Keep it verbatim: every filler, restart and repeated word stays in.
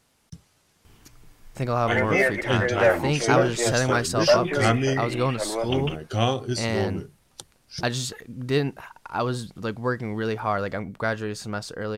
I think I'll have more free time. I think I was just setting myself up because I was going to school, and I just didn't. I was like working really hard. Like I'm graduating a semester early.